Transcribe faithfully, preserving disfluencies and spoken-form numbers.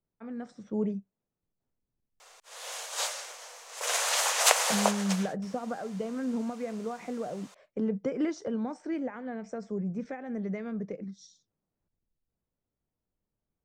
عامل نفسه سوري. إمم، لأ دي صعبة أوي، دايمًا هُم بيعملوها حلوة أوي، اللي بتقلش المصري اللي عاملة نفسها سوري، دي فعلًا اللي دايمًا بتقلش.